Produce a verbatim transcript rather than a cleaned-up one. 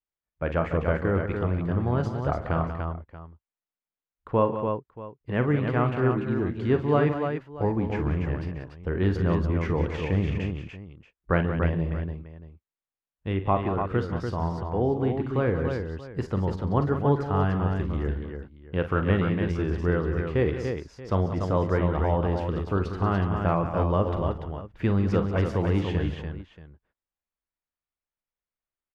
by Joshua Becker of becoming minimalist dot com. Quote, in every encounter we either give life or we drain it. There is no mutual exchange. Brennan Manning. A popular Christmas song boldly declares it's the most wonderful time of the year. Yet for many, this is rarely the case. Some will be celebrating the holidays for the first time without a loved one. Feelings of isolation,